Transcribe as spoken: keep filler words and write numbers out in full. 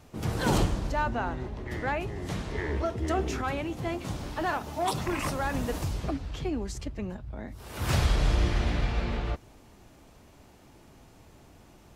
Daba, right? Look, don't try anything. I got a whole crew surrounding the... Okay, we're skipping that part.